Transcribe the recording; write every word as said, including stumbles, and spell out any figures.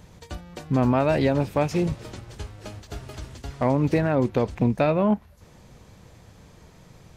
Mamada, ya no es fácil. Aún tiene autoapuntado.